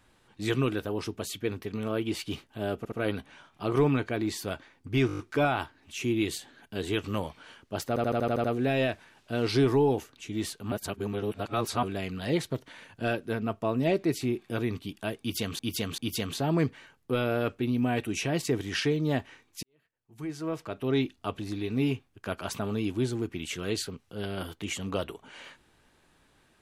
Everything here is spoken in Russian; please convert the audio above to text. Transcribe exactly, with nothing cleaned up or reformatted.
зерно для того, чтобы постепенно терминологически э, правильно, огромное количество белка через э, зерно, поставляя э, жиров через мы направляем на экспорт, э, наполняет эти рынки э, и, тем, и, тем, и тем самым э, принимает участие в решении тех вызовов, которые определены как основные вызовы перед человечеством э, в тысячном году.